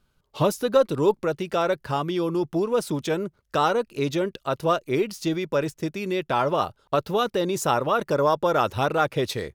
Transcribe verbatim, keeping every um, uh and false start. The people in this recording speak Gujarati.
હસ્તગત રોગપ્રતિકારક ખામીઓનું પૂર્વસૂચન કારક એજન્ટ અથવા એઇડ્સ જેવી પરિસ્થિતિને ટાળવા અથવા તેની સારવાર કરવા પર આધાર રાખે છે.